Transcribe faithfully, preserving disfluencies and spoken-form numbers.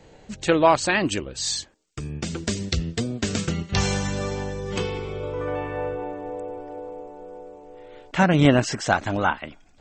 to Los Angeles.ท่านนักเรียนนักศึกษาทั้งหลาย